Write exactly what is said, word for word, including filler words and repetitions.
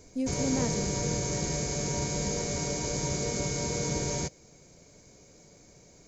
You can imagine it.